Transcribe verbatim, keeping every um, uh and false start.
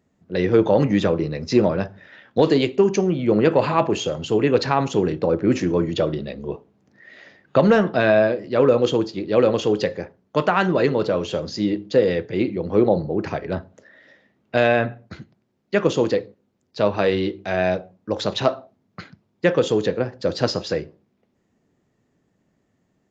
嚟去講宇宙年齡之外咧，我哋亦都中意用一個哈勃常數呢個參數嚟代表住個宇宙年齡嘅。咁咧誒有兩個數字，有兩個數值嘅個單位，我就嘗試即係俾容許我唔好提啦。誒、呃、一個數值就係誒六十七，一個數值咧就七十四。